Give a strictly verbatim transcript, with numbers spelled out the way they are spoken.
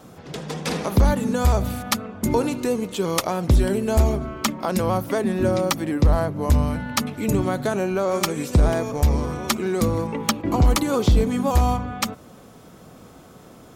I've had enough. Only tell me, Joe, I'm tearing up. I know I fell in love with the right one. You know my kind of love, no this type one. You know, I want you to share me more.